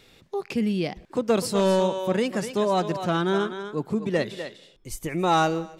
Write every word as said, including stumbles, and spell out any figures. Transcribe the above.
oo kaliya ku darso fariin kasta oo aad dirtaana waa ku bilaash isticmaal